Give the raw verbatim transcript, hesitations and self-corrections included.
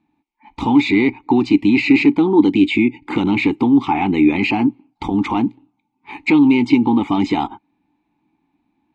同时估计敌实施登陆的地区可能是东海岸的圆山、通川，正面进攻的方向